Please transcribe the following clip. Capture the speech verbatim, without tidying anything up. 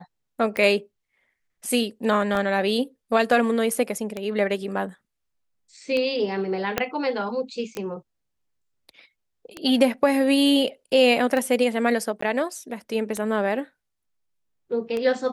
Ok. Sí, no, no, no la vi. Igual todo el mundo dice que es increíble Breaking Bad. Sí, a mí me la han recomendado muchísimo. Y después vi eh, otra serie que se llama Los Sopranos. La estoy empezando a ver. Aunque Los